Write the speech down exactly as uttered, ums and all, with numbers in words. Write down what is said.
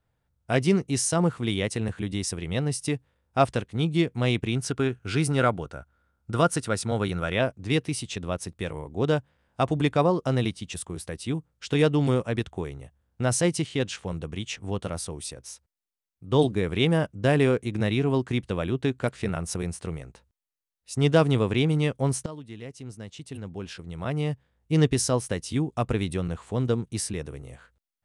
Один из самых влиятельных людей современности, автор книги «Мои принципы. Жизнь и работа», двадцать восьмого января две тысячи двадцать первого года опубликовал аналитическую статью «Что я думаю о биткоине» на сайте хедж-фонда Bridgewater Associates. Долгое время Далио игнорировал криптовалюты как финансовый инструмент. С недавнего времени он стал уделять им значительно больше внимания и написал статью о проведенных фондом исследованиях.